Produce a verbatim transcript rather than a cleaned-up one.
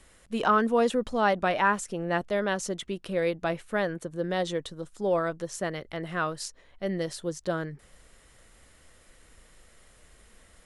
The envoys replied by asking that their message be carried by friends of the measure to the floor of the Senate and House, and this was done.